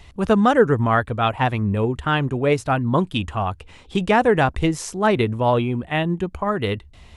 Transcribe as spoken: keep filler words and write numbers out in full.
With a muttered remark about having no time to waste on monkey talk, he gathered up his slighted volume and departed.